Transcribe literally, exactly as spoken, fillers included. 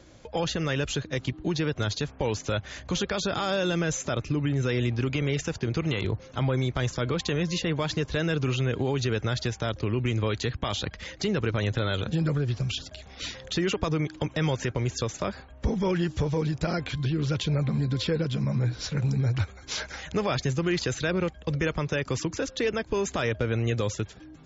osiem najlepszych ekip U dziewiętnaście w Polsce. Koszykarze A L M S Start Lublin zajęli drugie miejsce w tym turnieju, a moim i Państwa gościem jest dzisiaj właśnie trener drużyny U dziewiętnaście Startu Lublin Wojciech Paszek. Dzień dobry, panie trenerze. Dzień dobry, witam wszystkich. Czy już opadły emocje po mistrzostwach? Powoli, powoli tak. Już zaczyna do mnie docierać, że mamy srebrny medal. No właśnie, zdobyliście srebro. Odbiera pan to jako sukces, czy jednak pozostaje pewien niedosyt?